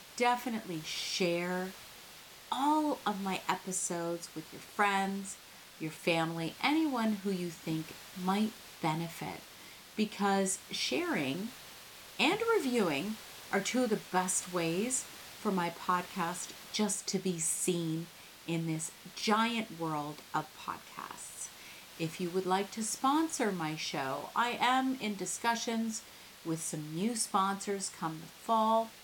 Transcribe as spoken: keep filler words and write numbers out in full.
definitely share all of my episodes with your friends, your family, anyone who you think might benefit, because sharing and reviewing are two of the best ways for my podcast just to be seen in this giant world of podcasts. If you would like to sponsor my show, I am in discussions with some new sponsors come the fall.